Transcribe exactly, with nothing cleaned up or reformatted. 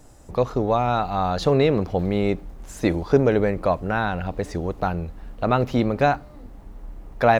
ก็คือว่าช่วงนี้เหมือนผมมีสิวขึ้นบริเวณกรอบหน้านะครับเป็นสิวอุดตันแล้วบางทีมันก็กลาย